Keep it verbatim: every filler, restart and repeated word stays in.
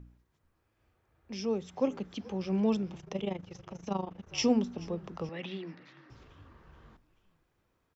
джой сколько типа уже можно повторять я сказала о чем мы с тобой поговорим